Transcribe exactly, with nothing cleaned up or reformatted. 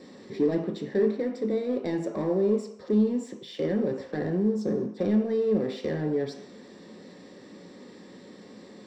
If you like what you heard here today, as always, please share with friends and family or share on your